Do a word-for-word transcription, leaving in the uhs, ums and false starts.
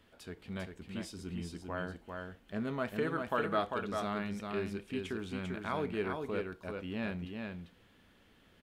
to connect to the connect pieces the of Music Wire. Wire. And then my and favorite, then my part, favorite about part about the design, design is it features, is it features an alligator, an alligator clip, clip at the end. At the end